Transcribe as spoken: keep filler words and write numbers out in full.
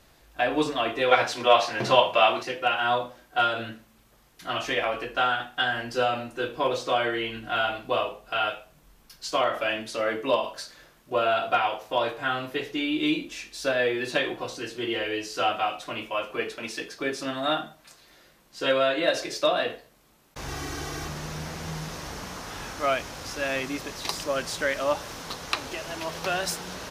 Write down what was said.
Uh, it wasn't ideal, I had some glass in the top, but we took that out, um, and I'll show you how I did that. And um, the polystyrene, um, well, uh, styrofoam, sorry, blocks were about five pounds fifty each, so the total cost of this video is uh, about twenty-five quid, twenty-six quid, something like that. So uh, yeah, let's get started. Right, so these bits just slide straight off. I'll get them off first.